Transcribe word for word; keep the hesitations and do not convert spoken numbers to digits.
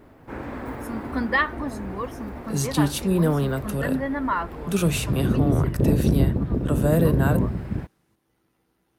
Z dziećmi na łonie natury. Dużo śmiechu, aktywnie, rowery, narty.